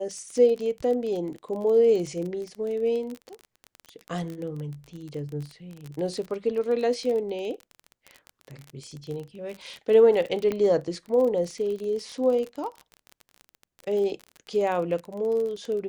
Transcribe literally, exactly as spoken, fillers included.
serie también como de ese mismo evento. Ah, no, mentiras, no sé. No sé por qué lo relacioné. Tal vez sí tiene que ver. Pero bueno, en realidad es como una serie sueca eh, que habla como sobre